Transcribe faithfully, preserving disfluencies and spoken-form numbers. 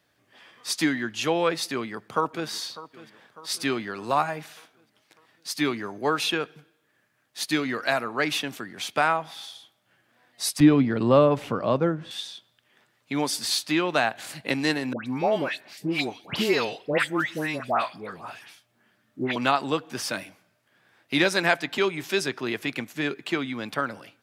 Steal your joy, steal your purpose, steal your life, steal your worship, steal your adoration for your spouse, steal your love for others. He wants to steal that, and then in the moment, he will kill everything about your life. You will not look the same. He doesn't have to kill you physically if he can kill you internally.